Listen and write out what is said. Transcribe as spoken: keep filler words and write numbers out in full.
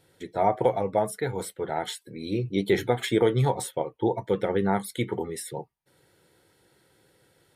Důležitá pro albánské hospodářství je těžba přírodního asfaltu a potravinářský průmysl.